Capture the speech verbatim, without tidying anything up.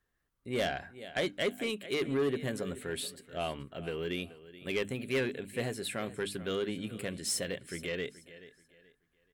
Yeah, yeah. I, I think I, I it think really it depends really on the first, on the first um, ability. ability. Like I think if you have, if it has a strong first ability, you can kind of just set it and forget it.